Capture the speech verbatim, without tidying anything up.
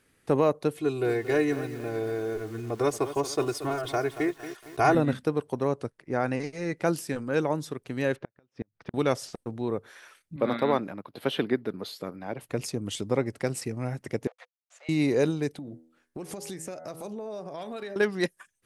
انت بقى الطفل اللي جاي من من المدرسة الخاصة اللي اسمها مش عارف ايه. تعالى مم. نختبر قدراتك، يعني ايه كالسيوم، ايه العنصر الكيميائي بتاع الكالسيوم، اكتبوا لي على السبورة. فانا طبعا مم. انا كنت فاشل جدا، بس انا عارف كالسيوم مش لدرجة كالسيوم، انا رحت كاتب سي ال اتنين والفصل يسقف الله عمر يا ليبيا.